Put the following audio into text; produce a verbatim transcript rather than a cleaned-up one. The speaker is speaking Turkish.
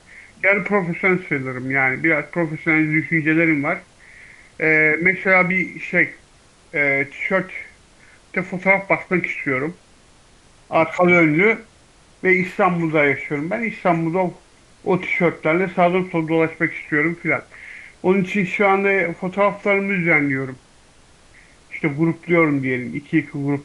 yarı profesyonel sayılırım yani. Biraz profesyonel düşüncelerim var. Ee, mesela bir şey, e, tişörtte fotoğraf basmak istiyorum. Arkalı önlü ve İstanbul'da yaşıyorum. Ben İstanbul'da o, o tişörtlerle sağdan sola dolaşmak istiyorum filan. Onun için şu anda fotoğraflarımı düzenliyorum. İşte grupluyorum diyelim. İki iki grup